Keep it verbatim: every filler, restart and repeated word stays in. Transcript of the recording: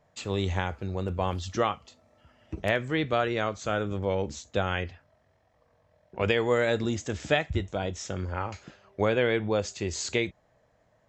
actually happened when the bombs dropped. Everybody outside of the vaults died. Or they were at least affected by it somehow, whether it was to escape